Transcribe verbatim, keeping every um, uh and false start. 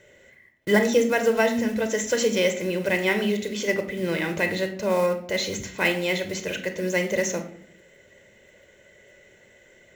Dla nich jest bardzo ważny ten proces, co się dzieje z tymi ubraniami i rzeczywiście tego pilnują, także to też jest fajnie, żeby się troszkę tym zainteresować.